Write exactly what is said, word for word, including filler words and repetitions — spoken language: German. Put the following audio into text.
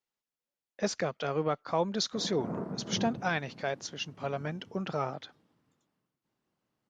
Es gab darüber kaum Diskussion, es bestand Einigkeit zwischen Parlament und Rat.